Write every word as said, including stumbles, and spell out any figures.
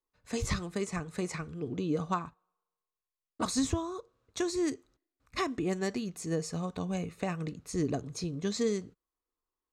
非常非常非常努力的话，老实说就是看别人的例子的时候都会非常理智冷静，就是